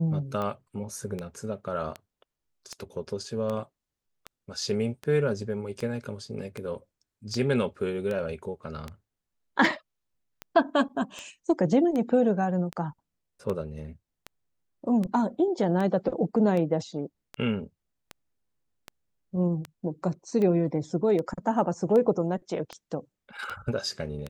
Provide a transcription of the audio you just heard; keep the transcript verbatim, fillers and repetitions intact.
まうん。たもうすぐ夏だから、ちょっと今年は、まあ、市民プールは自分も行けないかもしれないけど、ジムのプールぐらいは行こうかな。そっか、ジムにプールがあるのか。そうだね。うん。あ、いいんじゃない？だって屋内だし。うん。うん。もうがっつりお湯ですごいよ。肩幅すごいことになっちゃうよ、きっと。確かにね。